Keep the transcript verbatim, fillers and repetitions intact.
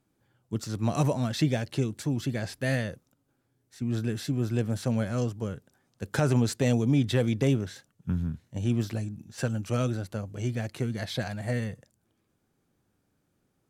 which is my other aunt. She got killed too. She got stabbed. She was li- she was living somewhere else, but the cousin was staying with me, Jerry Davis, mm-hmm. and he was like selling drugs and stuff. But he got killed. He got shot in the head.